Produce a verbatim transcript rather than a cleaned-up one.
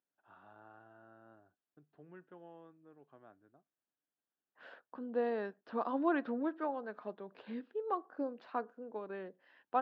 아. 그 동물병원으로 가면 안 되나? 근데 저 아무리 동물병원에 가도 개미만큼 작은 거를 만